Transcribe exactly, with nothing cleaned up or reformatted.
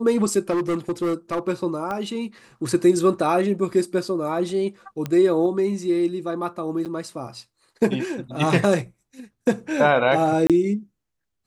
Também você tá lutando contra tal personagem, você tem desvantagem porque esse personagem odeia homens e ele vai matar homens mais fácil. Entendi. Aí, Caraca. aí